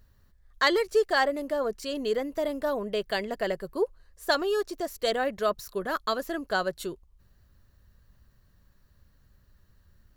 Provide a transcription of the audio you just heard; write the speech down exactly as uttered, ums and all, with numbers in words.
Allergy కారణంగా వచ్చే నిరంతరంగా ఉండే కండ్ల కలకకు సమయోచిత స్టెరాయిడ్ డ్రాప్స్ కూడా అవసరం కావచ్చు.